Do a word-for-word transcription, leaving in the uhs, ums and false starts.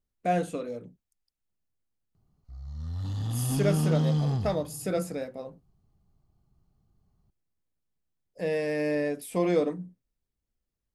Ben soruyorum. Sıra sıra mı yapalım? Tamam, sıra sıra yapalım. Ee, soruyorum.